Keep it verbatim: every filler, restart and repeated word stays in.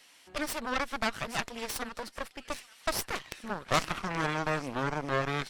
En ons môre vandag in die atelier saam met ons Prof Pieter Verster. Nou, wat gaan we nou dan môre môre